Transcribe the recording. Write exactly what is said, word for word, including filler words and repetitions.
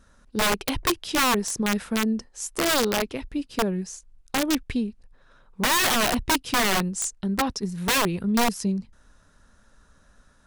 Like Epicurus, my friend, still like Epicurus. I repeat, we are Epicureans, and that is very amusing.